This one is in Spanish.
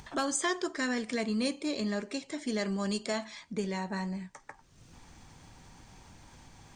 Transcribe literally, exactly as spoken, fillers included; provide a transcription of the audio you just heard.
Bauzá tocaba el clarinete en la Orquesta Filarmónica de La Habana.